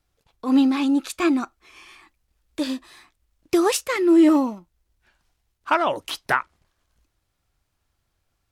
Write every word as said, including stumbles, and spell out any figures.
お見舞いに来たの。で、どうしたのよ。腹を切った。